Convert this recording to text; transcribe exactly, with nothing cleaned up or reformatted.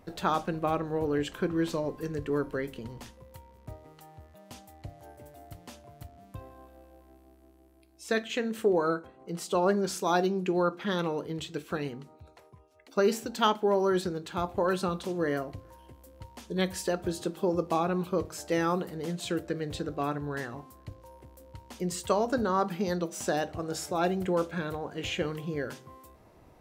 the top and bottom rollers could result in the door breaking. Section four, installing the sliding door panel into the frame. Place the top rollers in the top horizontal rail. The next step is to pull the bottom hooks down and insert them into the bottom rail. Install the knob handle set on the sliding door panel as shown here.